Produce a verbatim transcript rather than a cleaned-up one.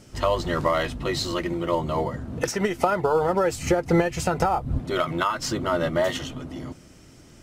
Hotels nearby, places like in the middle of nowhere. It's gonna be fine, bro. Remember, I strapped the mattress on top. Dude, I'm not sleeping on that mattress with you.